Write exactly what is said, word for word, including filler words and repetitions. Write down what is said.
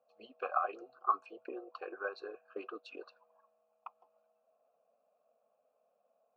wie bei allen Amphibien teilweise reduziert.